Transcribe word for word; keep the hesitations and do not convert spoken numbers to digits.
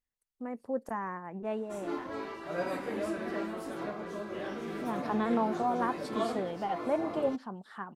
ไม่พูดจาแย่ๆอะอย่างคณะน้องก็รับเฉยๆแบบเล่นเกมขำ